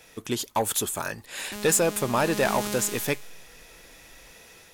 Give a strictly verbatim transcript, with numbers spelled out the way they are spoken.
wirklich aufzufallen. Deshalb vermeidet er auch das Effekt